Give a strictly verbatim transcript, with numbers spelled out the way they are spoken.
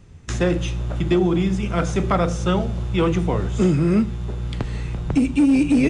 sete que deu origem à separação e ao divórcio. Uhum. E, e,